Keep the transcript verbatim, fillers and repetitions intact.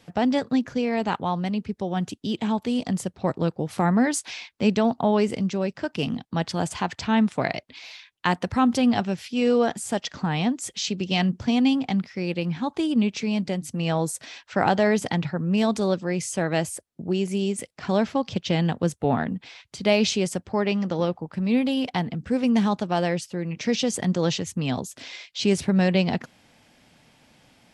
abundantly clear that while many people want to eat healthy and support local farmers, they don't always enjoy cooking, much less have time for it. At the prompting of a few such clients, she began planning and creating healthy, nutrient-dense meals for others, and her meal delivery service, Wheezy's Colorful Kitchen, was born. Today, she is supporting the local community and improving the health of others through nutritious and delicious meals. She is promoting a